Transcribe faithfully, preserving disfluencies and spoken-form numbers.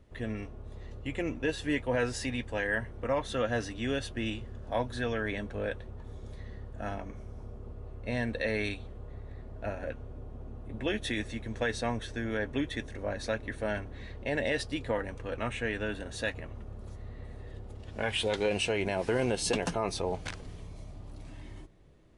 Can you can this vehicle has a C D player, but also it has a U S B auxiliary input um, and a uh, Bluetooth. You can play songs through a Bluetooth device like your phone, and an S D card input, and I'll show you those in a second. Actually, I'll go ahead and show you now. They're in the center console.